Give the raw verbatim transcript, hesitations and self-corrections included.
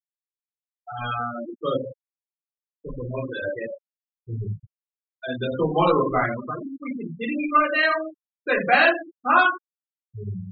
uh, first to promote it, I guess. Mm-hmm. And uh, so Molly was like, "Are you freaking kidding me right now? Is that bad? Huh?" Mm-hmm.